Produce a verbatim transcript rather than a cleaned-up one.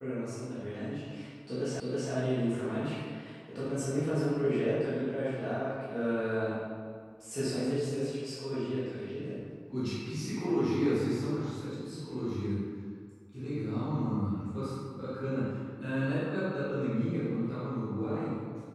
programação, na verdade, toda essa toda essa área de informática. Eu tô pensando em fazer um projeto ali para ajudar, hã, sessões à distância de psicologia, tu acredita? Ou de psicologia, sessão à distância de psicologia. Que legal, mano, que bas bacana. Na na época da pandemia, quando eu estava no Uruguai